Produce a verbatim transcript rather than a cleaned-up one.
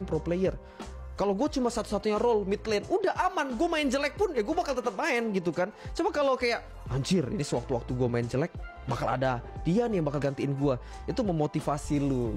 pro player. Kalau gue cuma satu-satunya role mid lane, udah aman. Gue main jelek pun ya gue bakal tetap main gitu kan. Coba kalau kayak anjir, ini sewaktu-waktu gue main jelek bakal ada dia nih yang bakal gantiin gue, itu memotivasi lu.